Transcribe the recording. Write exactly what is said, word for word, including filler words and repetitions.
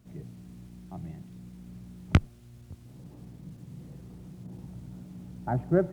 Amen. Our scripture